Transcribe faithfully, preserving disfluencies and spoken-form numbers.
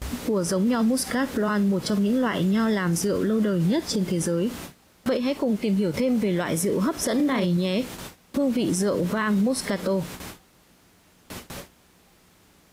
của giống nho Muscat Blanc, một trong những loại nho làm rượu lâu đời nhất trên thế giới. Vậy hãy cùng tìm hiểu thêm về loại rượu hấp dẫn này nhé. Hương vị rượu vang Moscato.